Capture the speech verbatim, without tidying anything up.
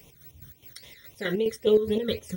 So I mix those in a mix.